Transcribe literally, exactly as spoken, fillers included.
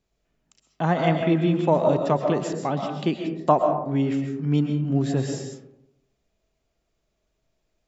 I am craving for a chocolate sponge cake topped with mint mousses.